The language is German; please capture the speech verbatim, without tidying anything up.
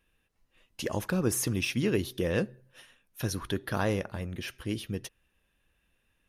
Die Aufgabe ist ziemlich schwierig, gell? Versuchte Kai ein Gespräch mit